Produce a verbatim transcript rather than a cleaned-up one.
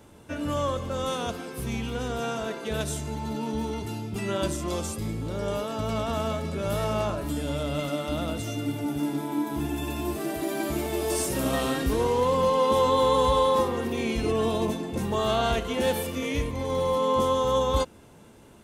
Τα φυλάκια σου να ζω στην αγκαλιά σου σαν όνειρο μαγευτικό.